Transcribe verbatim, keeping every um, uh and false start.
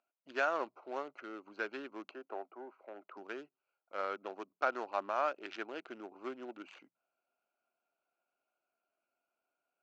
Il y a un point que vous avez évoqué tantôt, Franck Touré, heu, dans votre panorama et j'aimerais que nous revenions dessus.